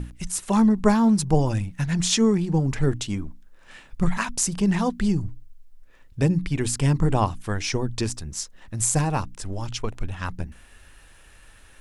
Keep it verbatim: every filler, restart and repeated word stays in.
It's Farmer Brown's boy, and I'm sure he won't hurt you. Perhaps he can help you." Then Peter scampered off for a short distance and sat up to watch what would happen.